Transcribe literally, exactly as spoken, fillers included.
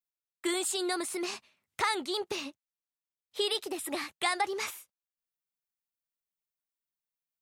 軍神の娘、関銀平。非力ですが頑張ります。